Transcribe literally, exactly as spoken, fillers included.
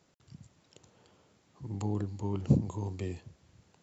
буль буль губи